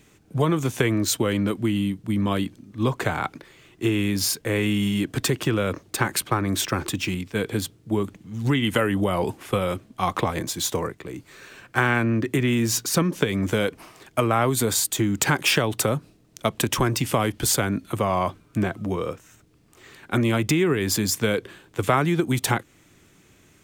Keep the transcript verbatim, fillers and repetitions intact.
One of the things, Wayne, that we, we might look at is a particular tax planning strategy that has worked really very well for our clients historically. And it is something that allows us to tax shelter up to twenty-five percent of our net worth. And the idea is, is that the value that we've taxed